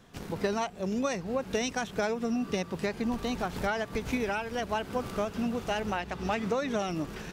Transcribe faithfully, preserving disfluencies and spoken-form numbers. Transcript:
Porque na, umas ruas tem cascalho, outras não tem. Porque aqui não tem cascalho, é porque tiraram e levaram para outro canto e não botaram mais. Está com mais de dois anos.